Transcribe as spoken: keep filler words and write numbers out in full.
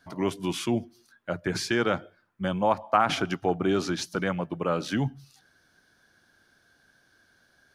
Mato Grosso do Sul é a terceira menor taxa de pobreza extrema do Brasil.